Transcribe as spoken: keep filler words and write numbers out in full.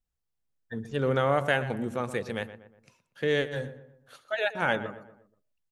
อย่างที่รู้นะว่าแฟนผมอยู่ฝรั่งเศสใช่ไหมคือก็จะถ่ายแบบ